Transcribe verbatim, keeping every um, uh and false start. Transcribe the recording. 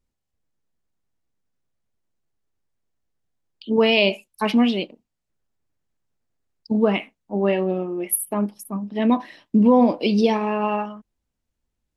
Ouais, franchement, j'ai... Ouais, ouais, ouais, ouais, ouais, cent pour cent. Vraiment. Bon, il y a...